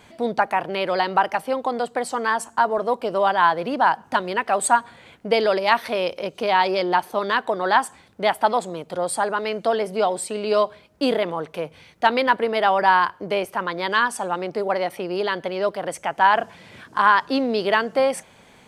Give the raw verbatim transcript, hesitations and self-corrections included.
Punta Carnero, la embarcación con dos personas a bordo quedó a la deriva, también a causa del oleaje que hay en la zona, con olas de hasta dos metros. Salvamento les dio auxilio y remolque. También a primera hora de esta mañana, Salvamento y Guardia Civil han tenido que rescatar a inmigrantes